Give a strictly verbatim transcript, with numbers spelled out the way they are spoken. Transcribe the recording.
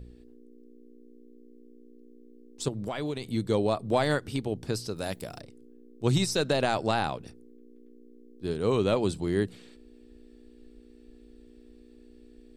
So why wouldn't you go up? Why aren't people pissed at that guy? Well, he said that out loud. That, oh, that was weird.